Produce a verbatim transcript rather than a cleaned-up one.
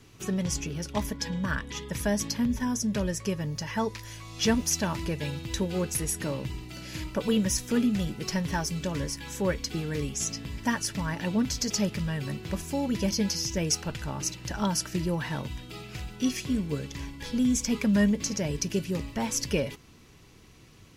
The ministry has offered to match the first ten thousand dollars given to help jumpstart giving towards this goal. But we must fully meet the ten thousand dollars for it to be released. That's why I wanted to take a moment before we get into today's podcast to ask for your help. If you would, please take a moment today to give your best gift.